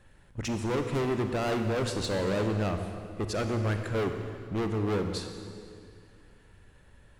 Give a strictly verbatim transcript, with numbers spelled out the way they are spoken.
But you've located a diagnosis all right enough. It's under my coat, near the ribs.